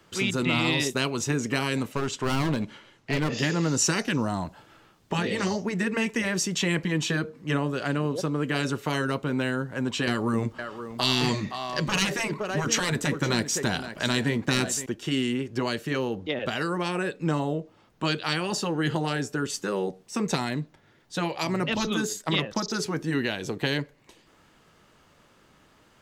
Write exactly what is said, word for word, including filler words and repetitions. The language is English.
we in the house. That was his guy in the first round, and we ended up getting him in the second round. But, you know, we did make the A F C Championship. You know, the, I know some of the guys are fired up in there in the chat room. Um, but I think but I we're think trying to take the next step. Next and I think that's I think, the key. Do I feel yeah. better about it? No. But I also realize there's still some time. So I'm going to put this I'm yes. going to put this with you guys, okay?